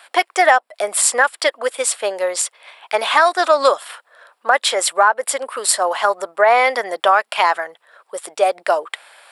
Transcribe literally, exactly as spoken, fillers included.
picked it up and snuffed it with his fingers, and held it aloof, much as Robinson Crusoe held the brand in the dark cavern with the dead goat.